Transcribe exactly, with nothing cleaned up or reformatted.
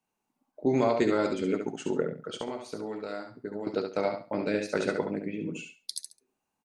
Kumma abivajadus on lõpuks suurem, kas omastehooldaja või hooldatava, on täiesti asjakohane küsimus.